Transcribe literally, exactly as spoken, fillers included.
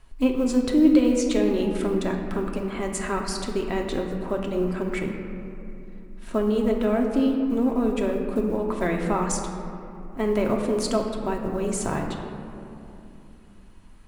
It was a two days journey from Jack Pumpkinhead's house to the edge of the Quadling country, for neither Dorothy nor Ojo could walk very fast, and they often stopped by the wayside.